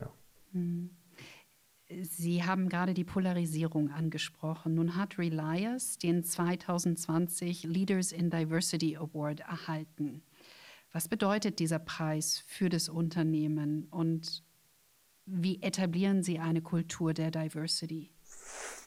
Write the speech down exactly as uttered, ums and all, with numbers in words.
Ja. Sie haben gerade die Polarisierung angesprochen. Nun hat Relias den zwanzig zwanzig Leaders in Diversity Award erhalten. Was bedeutet dieser Preis für das Unternehmen und wie etablieren Sie eine Kultur der Diversity?